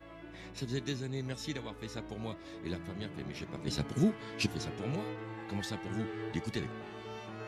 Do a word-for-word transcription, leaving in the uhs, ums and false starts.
Ça faisait des années, merci d'avoir fait ça pour moi. Et l'infirmière fait, mais j'ai pas fait ça pour vous, j'ai fait ça pour moi. Comment ça pour vous? Écoutez,